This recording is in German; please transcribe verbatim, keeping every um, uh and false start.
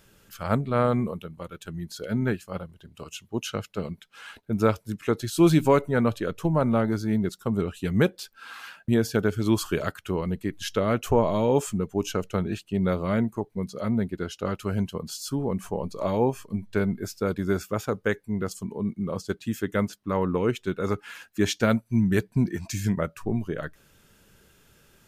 Verhandlern und dann war der Termin zu Ende. Ich war da mit dem deutschen Botschafter und dann sagten sie plötzlich so, Sie wollten ja noch die Atomanlage sehen, jetzt kommen wir doch hier mit. Hier ist ja der Versuchsreaktor und dann geht ein Stahltor auf und der Botschafter und ich gehen da rein, gucken uns an, dann geht das Stahltor hinter uns zu und vor uns auf und dann ist da dieses Wasserbecken, das von unten aus der Tiefe ganz blau leuchtet. Also wir standen mitten in diesem Atomreaktor.